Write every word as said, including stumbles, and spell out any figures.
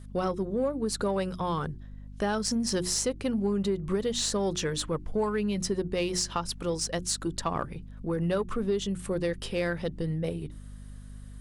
While the war was going on, thousands of sick and wounded British soldiers were pouring into the base hospitals at Scutari, where no provision for their care had been made.